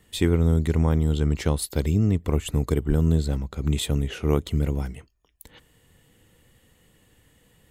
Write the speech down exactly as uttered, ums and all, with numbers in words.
Северную Германию замечал старинный, прочно укрепленный замок, обнесенный широкими рвами.